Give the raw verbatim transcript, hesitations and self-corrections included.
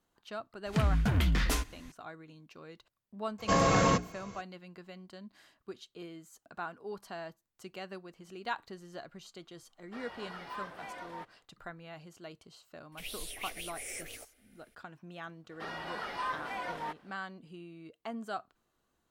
catch up, but there were a handful of things that I really enjoyed. One thing is a film by Nivin Govindan, which is about an auteur together with his lead actors is at a prestigious a European film festival to premiere his latest film. I sort of quite like this like kind of meandering look at a man who ends up